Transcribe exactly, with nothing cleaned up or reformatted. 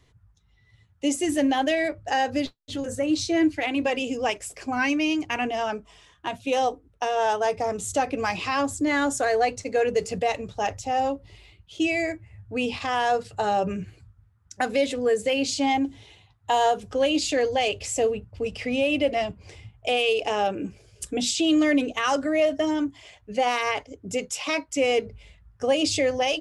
This is another uh, visualization for anybody who likes climbing. I don't know, I'm, I feel uh, like I'm stuck in my house now, so I like to go to the Tibetan Plateau. Here we have um, a visualization of Glacier Lake. So we, we created a, a um, machine learning algorithm that detected Glacier Lake